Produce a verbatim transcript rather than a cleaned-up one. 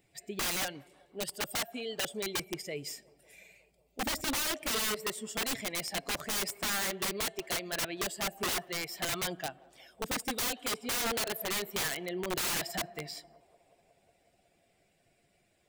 Castilla y León, nuestro Fácil dos mil dieciséis. Un festival que desde sus orígenes acoge esta emblemática y maravillosa ciudad de Salamanca. Un festival que es ya una referencia en el mundo de las artes.